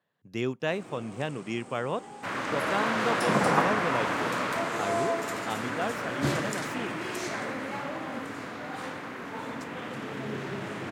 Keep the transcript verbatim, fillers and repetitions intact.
দেউতাই সন্ধিয়া নদীৰ পাৰত প্ৰকাণ্ড বনফায়াৰ জ্বলাই দিব আৰু আমি তাৰ চাৰিওফালে নাচিম।